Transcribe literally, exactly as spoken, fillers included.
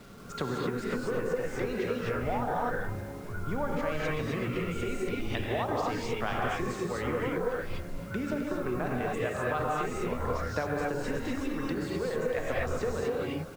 To reduce the risk of dangers in water. You are trained to communicate safety and water safety practices where you work. These are proven methods that provide safeguards that will statistically reduce risk at the facility.